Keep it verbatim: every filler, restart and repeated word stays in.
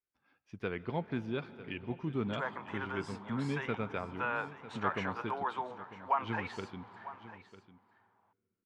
C'est avec grand plaisir et beaucoup d'honneur que je vais donc mener cette interview qui va commencer tout de suite. Je vous souhaite une